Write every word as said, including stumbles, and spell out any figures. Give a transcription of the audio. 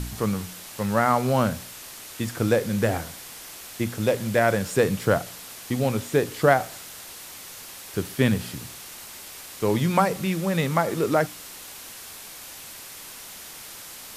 from the from round one, he's collecting data. He's collecting data and setting traps. He want to set traps to finish you. So you might be winning, it might look like